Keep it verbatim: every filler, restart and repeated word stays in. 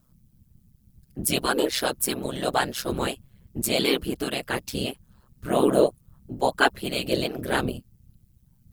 জীবনের সবচেয়ে মূল্যবান সময় জেলের ভিতরে কাটিয়ে প্রৌঢ় বোকা ফিরে গেলেন গ্রামে।